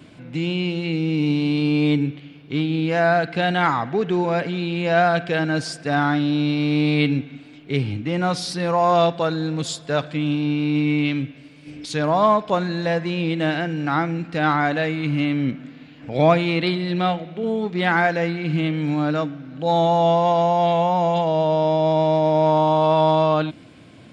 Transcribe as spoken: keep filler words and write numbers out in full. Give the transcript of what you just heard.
الدين إياك نعبد وإياك نستعين اهدنا الصراط المستقيم صراط الذين أنعمت عليهم غير المغضوب عليهم ولا الضالين.